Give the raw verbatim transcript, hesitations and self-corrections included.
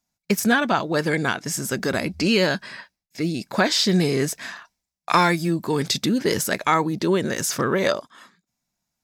It's not about whether or not this is a good idea. The question is, are you going to do this? Like, are we doing this for real?